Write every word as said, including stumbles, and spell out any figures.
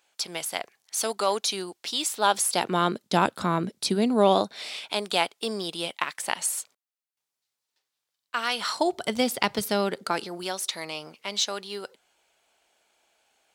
to miss it. So go to peace love stepmom dot com to enroll and get immediate access. I hope this episode got your wheels turning and showed you